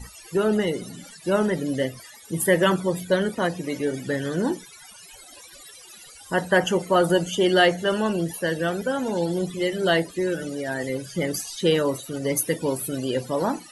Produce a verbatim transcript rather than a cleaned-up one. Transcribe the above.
Görme, görmedim de. Instagram postlarını takip ediyorum ben onun. Hatta çok fazla bir şey like'lamam Instagram'da ama onunkileri like'lıyorum yani. Hem şey olsun, destek olsun diye falan.